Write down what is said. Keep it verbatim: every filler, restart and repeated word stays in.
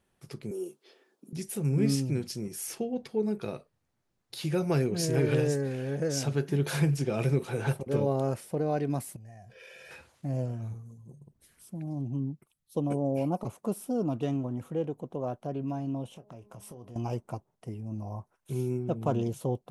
た時に、実は無意識のううん。ちに相当なんか気構えをしながらしええ、喋ってる感じがあるのかなそれと。は、それはありますね。えあえ、ーその、その、なんか複数の言語に触れることが当たり前の社会かそうでないかっていうのは、うーやっぱりん。相